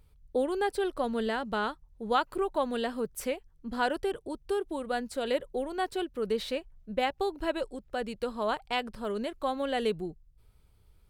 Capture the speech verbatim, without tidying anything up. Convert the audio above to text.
অরুণাচল কমলা বা ওয়াক্ৰো কমলা হচ্ছে ভারতের উত্তর পূর্বাঞ্চলের অরুণাচল প্রদেশে ব্যাপকভাবে উৎপাদিত হওয়া এক ধরনের কমলালেবু।